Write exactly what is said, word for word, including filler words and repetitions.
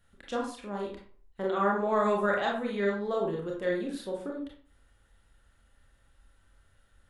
just right, and are moreover every year loaded with their useful fruit.